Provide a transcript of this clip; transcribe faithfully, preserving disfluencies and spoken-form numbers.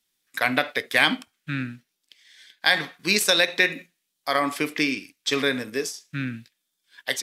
conduct a camp. Mm. And we selected around fifty children in this. Mm.